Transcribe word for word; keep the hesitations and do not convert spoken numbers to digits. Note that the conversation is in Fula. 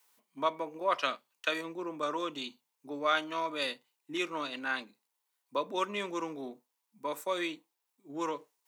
mbaba ngota tawi nguru mbarodi ngu wañoɓe lirno e nangue ba ɓorni nguru ngu ba fawi wuro